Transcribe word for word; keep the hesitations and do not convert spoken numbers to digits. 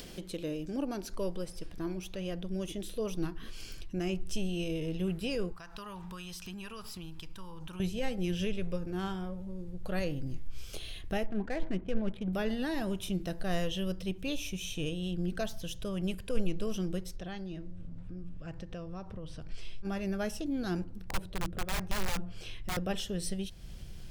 жителей Мурманской области, потому что, я думаю, очень сложно найти людей, у которых бы, если не родственники, то друзья, не жили бы на Украине. Поэтому, конечно, тема очень больная, очень такая животрепещущая, и мне кажется, что никто не должен быть в стороне от этого вопроса. Марина Васильевна Ковтун проводила большое совещание